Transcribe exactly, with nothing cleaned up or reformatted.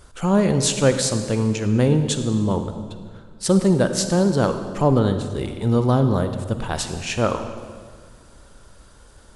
Try and strike something germane to the moment, something that stands out prominently in the limelight of the passing show.